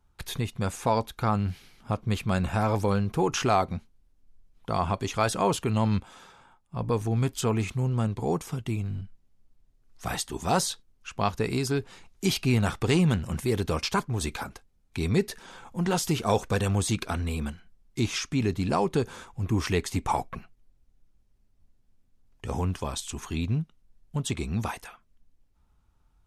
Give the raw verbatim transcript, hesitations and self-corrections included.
nicht mehr fort kann, hat mich mein Herr wollen totschlagen. Da hab ich Reißaus genommen, aber womit soll ich nun mein Brot verdienen?« »Weißt du was?« sprach der Esel, »ich gehe nach Bremen und werde dort Stadtmusikant. Geh mit und lass dich auch bei der Musik annehmen. Ich spiele die Laute und du schlägst die Pauken.« Der Hund war es zufrieden, und sie gingen weiter.